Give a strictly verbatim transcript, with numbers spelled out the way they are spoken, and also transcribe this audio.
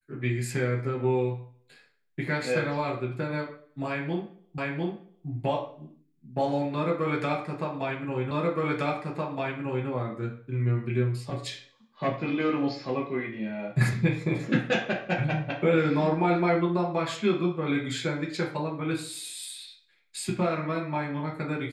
Bilgisayarda bu birkaç tane Evet. vardı. Bir tane maymun maymun ba- balonlara böyle dart atan maymun oyunları böyle dart atan maymun oyunu vardı. Bilmiyorum, biliyor musun Hat- hiç? Hatırlıyorum o salak oyunu ya. Böyle normal maymundan başlıyordu. Böyle güçlendikçe falan böyle sü- Süperman maymuna kadar